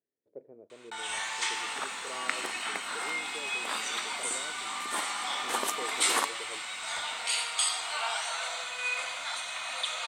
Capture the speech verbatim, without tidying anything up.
personas también de